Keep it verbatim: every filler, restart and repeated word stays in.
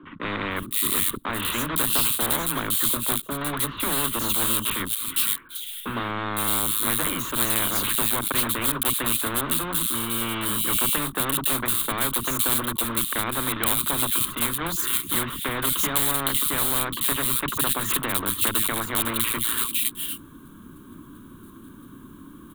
é, agindo dessa forma, eu fico um pouco receoso, não vou mentir. Mas, mas é isso, né? Acho que eu vou aprendendo, vou tentando, e eu tô tentando conversar, eu tô tentando me comunicar da melhor forma possível, e eu espero que ela, que ela, que seja recíproca da parte dela. Eu espero que ela realmente